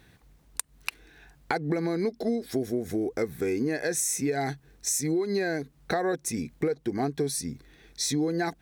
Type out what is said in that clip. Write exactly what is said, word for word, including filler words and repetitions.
Agblemenuku vovovo eve nye esia siwo nye karɔti kple tomatosi siwo nya